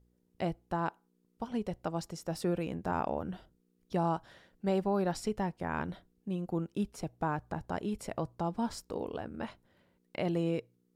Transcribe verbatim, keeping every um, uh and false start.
että valitettavasti sitä syrjintää on. Ja me ei voida sitäkään niin kuin itse päättää tai itse ottaa vastuullemme. Eli